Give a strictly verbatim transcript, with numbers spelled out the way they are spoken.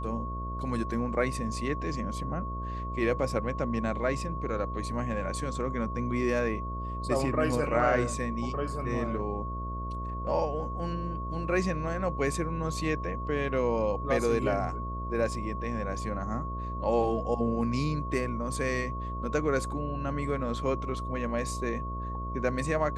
pronto, como yo tengo un Ryzen siete, si no estoy mal, quería pasarme también a Ryzen, pero a la próxima generación, solo que no tengo idea de, o sea, de si es mejor Ryzen y de lo... No, un, un Ryzen nueve no, puede ser uno siete, pero, pero de la, de la siguiente generación, ajá. O, o un Intel, no sé. ¿No te acuerdas que un amigo de nosotros, cómo se llama este? Que también se llama